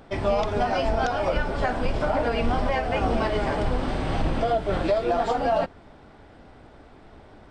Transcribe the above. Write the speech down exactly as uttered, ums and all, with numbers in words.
Lo mismo nos íbamos a Switch porque lo vimos verde y humanizado.